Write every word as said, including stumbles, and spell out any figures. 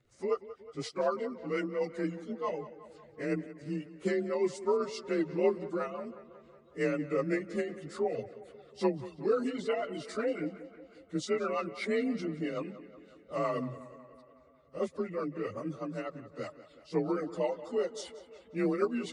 foot to start him, let him know, okay, you can go. And he came nose first, stayed low to the ground, and uh, maintained control. So where he's at in his training, considering I'm changing him, um, that's pretty darn good. I'm, I'm happy with that. So we're going to call it quits. You know, whenever you